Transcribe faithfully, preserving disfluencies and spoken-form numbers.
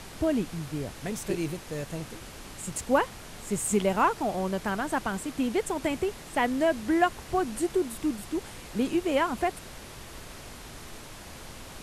pas les I V A. Même si tu as les vitres euh, teintées? Sais-tu quoi? C'est l'erreur qu'on a tendance à penser. Tes vitres sont teintées, ça ne bloque pas du tout, du tout, du tout. Les U V A, en fait,